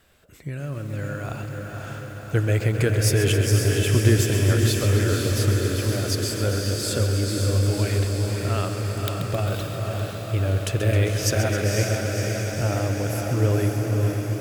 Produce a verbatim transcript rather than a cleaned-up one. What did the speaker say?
You know, and they're uh, they're making good decisions, and they're just reducing their exposure to some of these risks that are just so easy to avoid. Um, but you know, today, Saturday, um, with really, really